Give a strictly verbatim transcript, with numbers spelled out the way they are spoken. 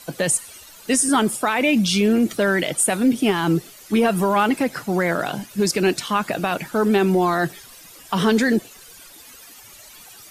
this. This is on Friday, June third at seven p.m. We have Veronica Carrera, who's going to talk about her memoir, one hundred